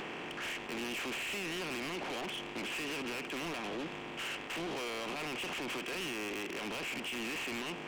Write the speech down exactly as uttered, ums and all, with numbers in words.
eh bien, il faut saisir les mains courantes, donc saisir directement la roue pour euh, ralentir son fauteuil et, et en bref utiliser ses mains